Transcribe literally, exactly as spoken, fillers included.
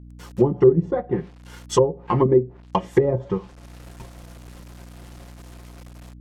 one thirty-second. So I'm going to make a faster